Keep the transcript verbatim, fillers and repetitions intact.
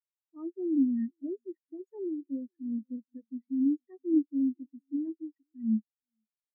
Hoy en día es extensamente usado por percusionistas de diferentes estilos musicales.